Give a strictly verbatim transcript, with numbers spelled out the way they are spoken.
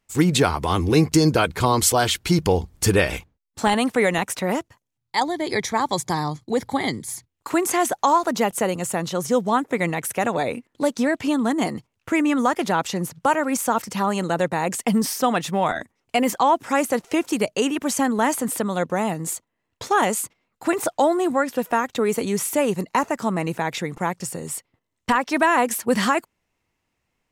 Free job on linkedin.com slash people today. Planning for your next trip? Elevate your travel style with Quince. Quince has all the jet-setting essentials you'll want for your next getaway, like European linen, premium luggage options, buttery soft Italian leather bags, and so much more. And is all priced at fifty to eighty percent less than similar brands. Plus, Quince only works with factories that use safe and ethical manufacturing practices. Pack your bags with high